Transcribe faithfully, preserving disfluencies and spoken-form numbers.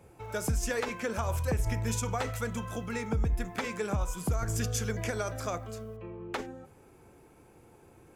Das ist ja ekelhaft, es geht nicht um Ike, wenn du Probleme mit dem Pegel hast. Du sagst, ich chill im Kellertrakt.